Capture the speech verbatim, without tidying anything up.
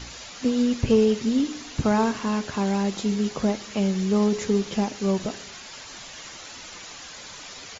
Lee Peggy, Praha Kara, Jimmy Quek, and Loh Choo Kiat Robert.